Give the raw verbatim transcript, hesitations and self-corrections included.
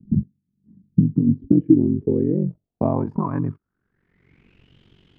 We've got a special one for you. Well, it's not anything.